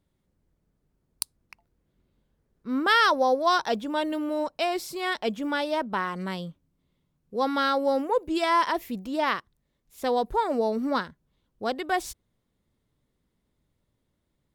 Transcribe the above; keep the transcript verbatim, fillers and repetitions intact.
Mmaa a wɔwɔ adwuma no mu resua adwumayɛ baanan. Wɔmaa wɔn mu biara afidie a sɛ wɔpɔn wɔn ho a, wɔde bɛhy .